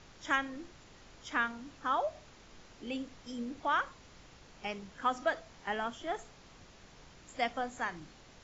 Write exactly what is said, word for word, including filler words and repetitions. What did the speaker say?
Chan Chang-Hao, Linn Ying-Hua, and Cuthbert Aloysius Stevenson.